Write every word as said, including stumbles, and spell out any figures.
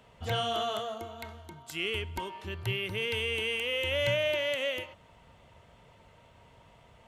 जा जे भुख दे